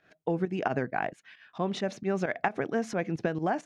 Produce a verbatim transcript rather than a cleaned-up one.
over the other guys. Home Chef's meals are effortless, so I can spend less